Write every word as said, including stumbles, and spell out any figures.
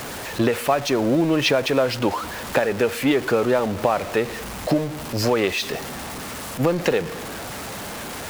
Le face unul și același Duh, care dă fiecăruia în parte cum voiește. Vă întreb,